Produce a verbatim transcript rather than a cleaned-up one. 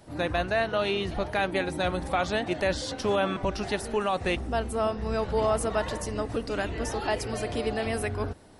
Tutaj będę, no i spotkałem wiele znajomych twarzy i też czułem poczucie wspólnoty. Bardzo miło było zobaczyć inną kulturę, posłuchać muzyki w innym języku.